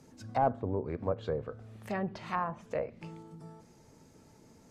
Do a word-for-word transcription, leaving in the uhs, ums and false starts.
It's absolutely much safer. Fantastic.